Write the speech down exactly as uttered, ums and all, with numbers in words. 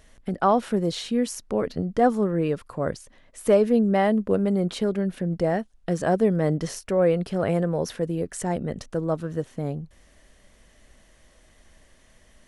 And all for the sheer sport and devilry, of course, saving men, women, and children from death, as other men destroy and kill animals for the excitement, the love of the thing.